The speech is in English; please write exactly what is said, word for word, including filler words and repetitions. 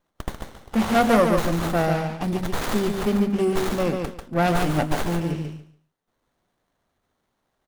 The heather was on fire, and you could see thin blue smoke rising up slowly.